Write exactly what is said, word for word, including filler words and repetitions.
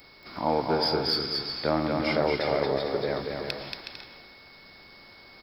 All of this is done in the shallow tide water down.